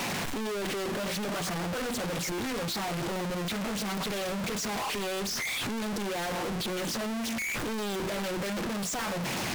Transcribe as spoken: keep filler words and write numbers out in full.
y de que pues lo pasamos por desapercibido, ¿sabes? Como muchas personas creen que, que es identidad, quiénes somos, y también pensamos